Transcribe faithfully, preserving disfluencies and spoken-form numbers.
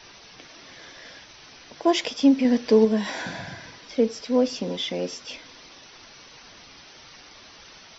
У кошки температура тридцать восемь и шесть.